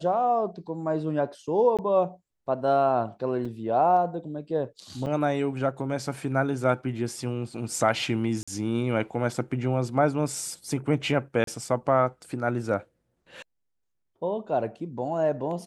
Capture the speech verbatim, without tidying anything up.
alto, come mais um yakisoba pra dar aquela aliviada, como é que é? Mano, aí eu já começo a finalizar, pedir assim um, um sashimizinho, aí começo a pedir umas, mais umas cinquentinha peças só pra finalizar. Pô, cara, que bom, é bom